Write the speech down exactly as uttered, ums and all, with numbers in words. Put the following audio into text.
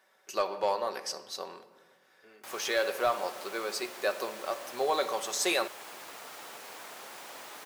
ett lag på banan liksom, som mm. forcerade framåt. Och det var City, att, de, att målen kom så sent.